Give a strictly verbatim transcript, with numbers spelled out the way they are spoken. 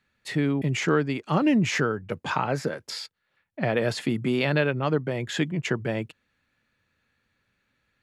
to ensure the uninsured deposits at S V B and at another bank, Signature Bank,